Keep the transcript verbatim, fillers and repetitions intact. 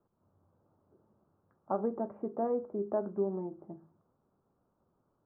А вы так считаете и так думаете.